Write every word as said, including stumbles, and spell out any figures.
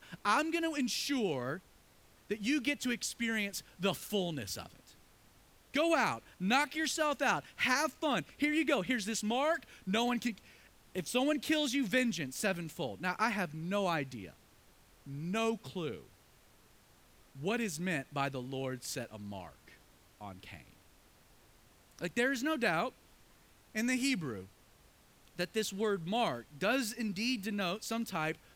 I'm going to ensure that you get to experience the fullness of it. Go out, knock yourself out, have fun. Here you go. Here's this mark. No one can, if someone kills you, vengeance sevenfold. Now, I have no idea, no clue what is meant by the Lord set a mark on Cain. Like, there is no doubt in the Hebrew that this word mark does indeed denote some type